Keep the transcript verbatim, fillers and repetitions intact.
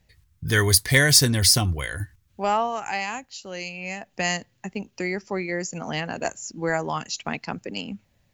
There was Paris in there somewhere. Well, I actually spent, I think, three or four years in Atlanta. That's where I launched my company.